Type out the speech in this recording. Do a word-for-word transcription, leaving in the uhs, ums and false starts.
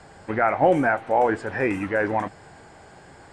We got home that fall. He said, hey, you guys want to